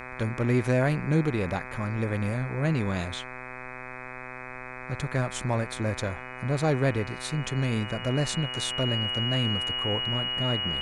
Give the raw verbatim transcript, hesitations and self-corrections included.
Don't believe there ain't nobody of that kind living here or anywheres." I took out Smollett's letter, and as I read it, it seemed to me that the lesson of the spelling of the name of the court might guide me.